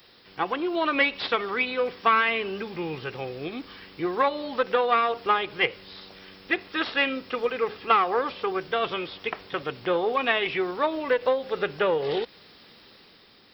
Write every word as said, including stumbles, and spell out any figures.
Now, when you want to make some real fine noodles at home, you roll the dough out like this. Dip this into a little flour so it doesn't stick to the dough, and as you roll it over the dough,